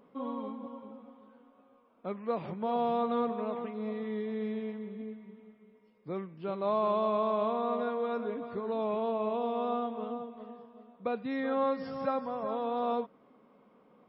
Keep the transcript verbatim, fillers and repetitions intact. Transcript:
الرحمن الرحيم ذو الجلال والإكرام بديع السماوات